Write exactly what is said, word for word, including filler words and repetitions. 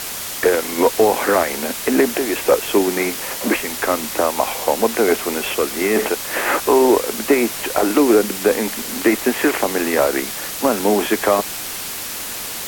oħrajn illi bdew jistaqsuni biex inkanta magħhom u bdew jagħtuni s-soljiet u bdejt allura bdejt insir familjari mal-mużika